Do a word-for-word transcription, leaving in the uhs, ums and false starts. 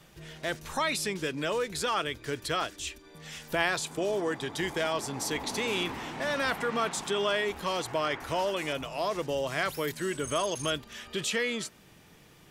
at pricing that no exotic could touch. Fast forward to two thousand sixteen, and after much delay caused by calling an audible halfway through development to change